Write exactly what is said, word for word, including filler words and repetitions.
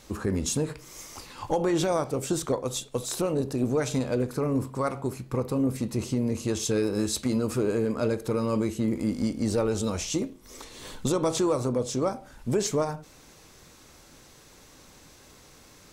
chemicznych. Obejrzała to wszystko od, od strony tych właśnie elektronów, kwarków i protonów i tych innych jeszcze spinów elektronowych i, i, i zależności. Zobaczyła, zobaczyła, wyszła